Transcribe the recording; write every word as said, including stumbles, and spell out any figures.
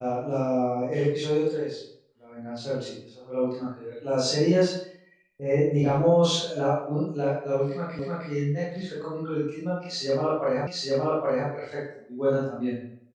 La, la- el episodio tres, La venganza del Sith, esa fue la última que vi. Las series, eh, digamos, la, un- la, la última que vi en Netflix fue con Nicole Kidman, que se llama La pareja perfecta, muy buena también.